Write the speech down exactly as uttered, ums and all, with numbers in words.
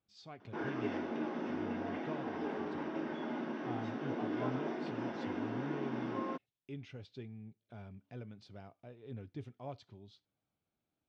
cyclopedia or garden, for example. Um, you've got lots and lots of really interesting um, elements about, uh, you know, different articles